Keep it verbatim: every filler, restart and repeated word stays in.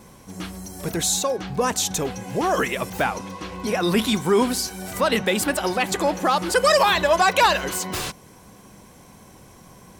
But there's so much to worry about. You got leaky roofs, flooded basements, electrical problems, and what do I know about gutters?